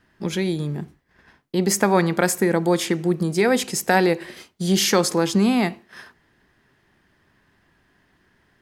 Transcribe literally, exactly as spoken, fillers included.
уже и имя. И без того непростые рабочие будни девочки стали еще сложнее.